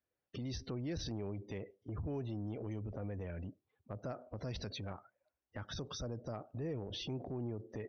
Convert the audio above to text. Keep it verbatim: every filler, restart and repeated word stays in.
キリストイエスにおいて異邦人に及ぶためであり、また私たちが約束された霊を信仰によって